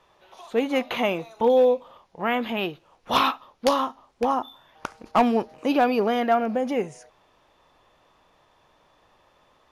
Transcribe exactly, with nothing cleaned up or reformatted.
So he just came full rampage. Wah, wah, wah. I'm, he got me laying down on the benches.